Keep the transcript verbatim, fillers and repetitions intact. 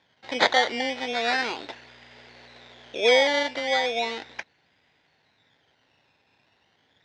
can start moving around. Where do I want